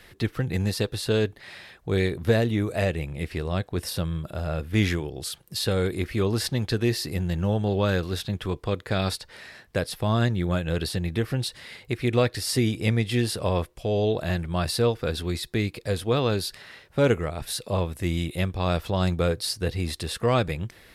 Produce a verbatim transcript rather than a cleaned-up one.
different in this episode. We're value adding, if you like, with some uh, visuals. So if you're listening to this in the normal way of listening to a podcast, that's fine. You won't notice any difference. If you'd like to see images of Paul and myself as we speak, as well as photographs of the Empire flying boats that he's describing,